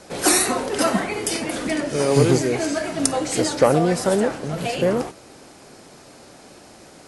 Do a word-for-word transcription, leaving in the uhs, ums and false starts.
What we're going to do is we're going to uh, what is this? Look at the motion astronomy assignment? Okay.